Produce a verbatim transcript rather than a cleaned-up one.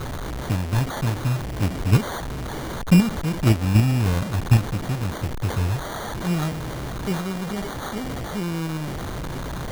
sur vingt matin et plus. Comment c'est que vous euh, à t'impliquer dans cette projet-là? Alors, je vais vous dire tout de suite,